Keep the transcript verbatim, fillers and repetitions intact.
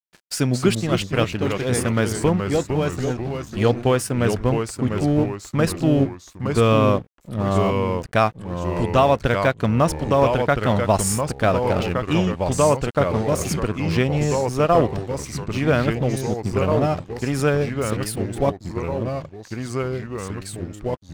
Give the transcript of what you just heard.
самогъщи наши приятели от ес ем ес Bump и от по ес ем ес Bump, които вместо да Uh, така, uh, подават ръка към нас, подават ръка към вас, така да кажем. И подават ръка към вас с предложение за работа. Живеем в много смутни времена, криза е, всеки се оплаки.